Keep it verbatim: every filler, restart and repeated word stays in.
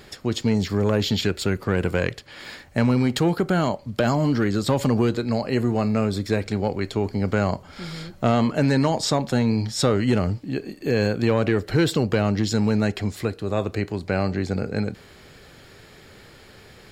which means relationships are a creative act. And when we talk about boundaries, it's often a word that not everyone knows exactly what we're talking about. Mm-hmm. Um, and they're not something, so, you know, uh, the idea of personal boundaries and when they conflict with other people's boundaries and it, and it